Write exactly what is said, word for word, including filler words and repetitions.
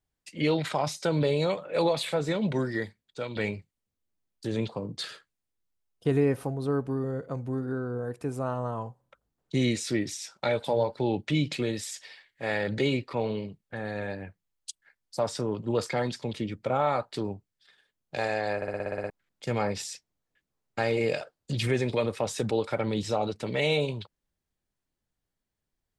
E eu faço também, eu, eu gosto de fazer hambúrguer também, de vez em quando. Aquele famoso hambúrguer, hambúrguer artesanal. Isso, isso. Aí eu coloco picles, é, bacon, é, faço duas carnes com queijo prato, é, que mais? Aí de vez em quando eu faço cebola caramelizada também.